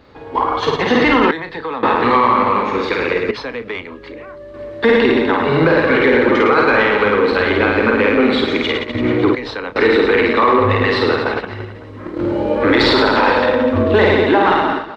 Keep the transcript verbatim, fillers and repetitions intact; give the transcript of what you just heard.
Ma so, e perché non lo rimette con la mano? No, non funzionerebbe. Sarebbe inutile. Perché no? Beh, perché la cucciolata è numerosa e il latte materno è insufficiente. Duchessa l'ha preso per il collo e messo da parte. Messo da parte? Lei, la mamma?